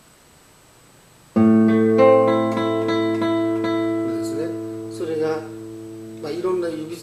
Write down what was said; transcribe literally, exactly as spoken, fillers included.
ですね。それが、まあ、いろんな指